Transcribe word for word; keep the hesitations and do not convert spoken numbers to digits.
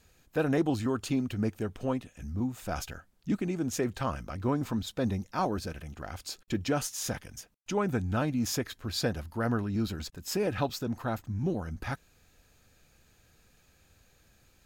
That enables your team to make their point and move faster. You can even save time by going from spending hours editing drafts to just seconds. Join the ninety-six percent of Grammarly users that say it helps them craft more impactful